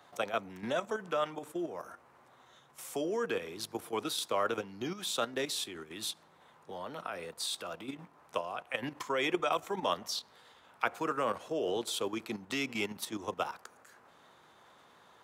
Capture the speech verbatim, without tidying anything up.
Something I've never done before. Four days before the start of a new Sunday series, one I had studied, thought, and prayed about for months, I put it on hold so we can dig into Habakkuk.